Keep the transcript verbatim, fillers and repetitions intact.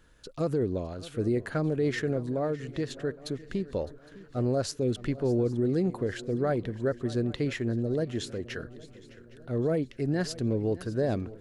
other laws for the accommodation of large districts of people, unless those people would relinquish the right of representation in the legislature, a right inestimable to them,